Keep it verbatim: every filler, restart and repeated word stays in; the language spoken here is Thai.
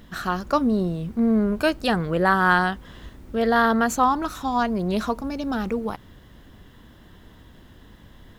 นะคะก็มีอืมก็อย่างเวลาเวลามาซ้อมละครอย่างนี้เขาก็ไม่ได้มาด้วย